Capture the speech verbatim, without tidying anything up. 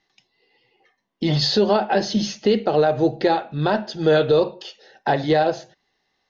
Il sera assisté par l'avocat Matt Murdock alias